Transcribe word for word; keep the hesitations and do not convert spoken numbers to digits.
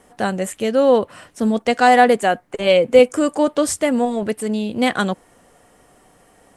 たんですけど、そう持って帰られちゃって、で、空港としても別にね、あの、